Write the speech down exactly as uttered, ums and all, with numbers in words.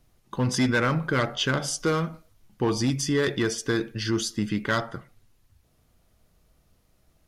Considerăm că această poziție este justificată.